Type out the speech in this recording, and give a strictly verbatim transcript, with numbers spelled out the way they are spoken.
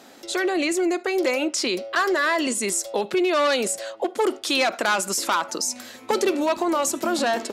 Jornalismo independente, análises, opiniões, o porquê atrás dos fatos. Contribua com o nosso projeto.